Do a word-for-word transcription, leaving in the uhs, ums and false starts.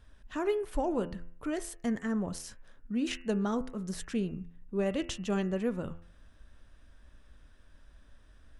Hurrying forward, Chris and Amos reached the mouth of the stream, where it joined the river.